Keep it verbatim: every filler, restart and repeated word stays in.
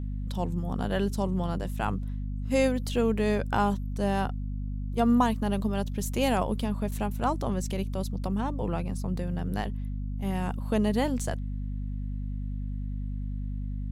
tolv månader eller tolv månader fram. Hur tror du att eh, ja, marknaden kommer att prestera, och kanske framförallt om vi ska rikta oss mot de här bolagen som du nämner eh, generellt sett?